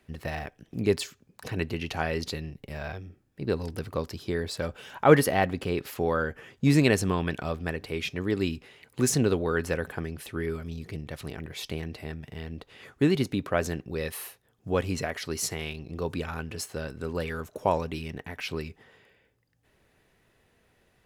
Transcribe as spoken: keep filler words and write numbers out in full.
that gets kind of digitized and um, maybe a little difficult to hear. So I would just advocate for using it as a moment of meditation to really listen to the words that are coming through. I mean, you can definitely understand him and really just be present with what he's actually saying and go beyond just the, the layer of quality and actually